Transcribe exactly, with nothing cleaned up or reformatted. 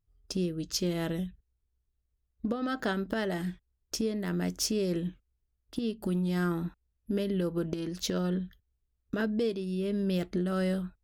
tye i wi cere. Boma Kampala tye namba acel ki i kunyango me lobo del col ma bedo iye mit loyo.